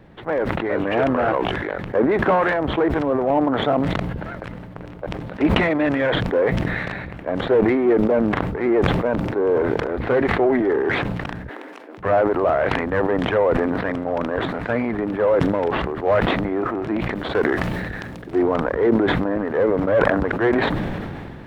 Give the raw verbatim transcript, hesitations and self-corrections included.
Smith came in. Uh, have you caught him sleeping with a woman or something? He came in yesterday and said he had been, he had spent uh, thirty-four years in private life. He never enjoyed anything more than this. And the thing he'd enjoyed most was watching you, who he considered to be one of the ablest men he'd ever met and the greatest